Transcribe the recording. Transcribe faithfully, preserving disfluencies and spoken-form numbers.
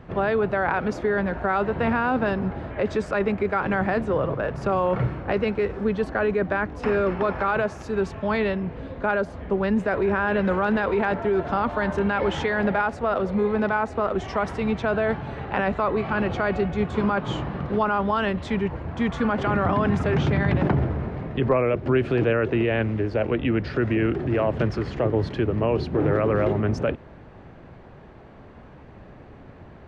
play with their atmosphere and their crowd that they have, and it just, I think it got in our heads a little bit. So I think it, we just got to get back to what got us to this point and got us the wins that we had and the run that we had through the conference, and that was sharing the basketball, that was moving the basketball, that was trusting each other. And I thought we kind of tried to do too much one-on-one and to do too much on our own instead of sharing it. You brought it up briefly there at the end. Is that what you attribute the offensive struggles to the most? Were there other elements that